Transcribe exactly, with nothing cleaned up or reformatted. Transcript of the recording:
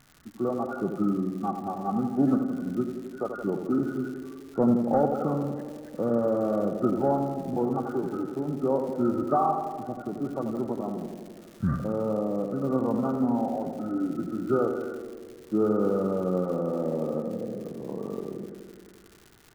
διπλώματος ότι να, να, να μην πούμε στους αξιοποιήσεις των όποιων ε, πηγών μπορούν να αξιοποιηθούν και ειδικά τις αξιοποιήσεις του Αλμυρού ποταμού. Mm. Ε, είναι δεδομένο ότι οι πηγές και